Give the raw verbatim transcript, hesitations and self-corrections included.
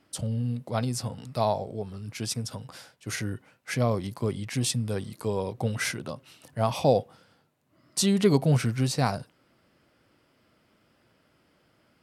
从管理层到我们执行层，就是是要有一个一致性的一个共识的。然后基于这个共识之下，